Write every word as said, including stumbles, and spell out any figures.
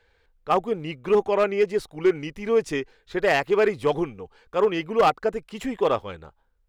কাউকে নিগ্রহ করা নিয়ে যে স্কুলের নীতি রয়েছে সেটা একেবারেই জঘন্য, কারণ এগুলো আটকাতে কিছুই করা হয় না।